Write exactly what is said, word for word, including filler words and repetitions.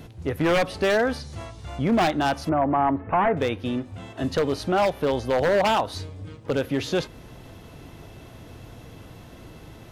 If you're upstairs, you might not smell Mom's pie baking until the smell fills the whole house. But if your sister